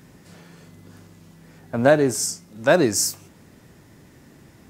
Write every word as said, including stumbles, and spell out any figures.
And that is, that is